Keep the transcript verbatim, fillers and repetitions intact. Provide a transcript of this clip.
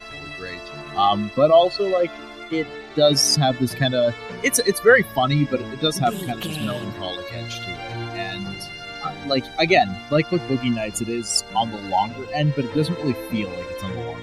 great. Um, but also, like, it does have this kind of... It's it's very funny, but it does have kind of this melancholic edge to it. And, uh, like, again, like with Boogie Nights, it is on the longer end, but it doesn't really feel like it's on the longer